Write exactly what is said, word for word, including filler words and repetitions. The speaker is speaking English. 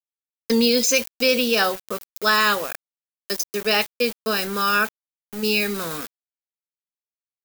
The music video for "Flower" was directed by Mark Mirmont.